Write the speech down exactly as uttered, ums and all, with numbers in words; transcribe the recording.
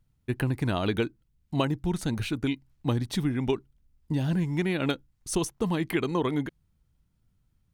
ആയിരക്കണക്കിന് ആളുകൾ മണിപ്പൂർ സംഘർഷത്തിൽ മരിച്ചുവീഴുമ്പോൾ ഞാൻ എങ്ങനെയാണ് സ്വസ്ഥമായി കിടന്നുറങ്ങുക?